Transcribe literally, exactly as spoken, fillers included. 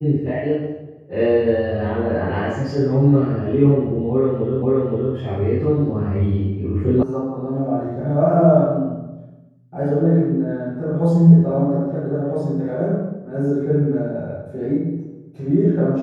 فعلًا آآ على على أساس إن هم ليهم جمهورهم وليهم وليهم شعبيتهم وهي والفيلم بالضبط، الله ينور عليك. أنا بقى م عايز أقول لك إن إن تامر حسني طالما أنت بتحب تامر حسني أنت كمان، منزّل فيلم في العيد كبير كمان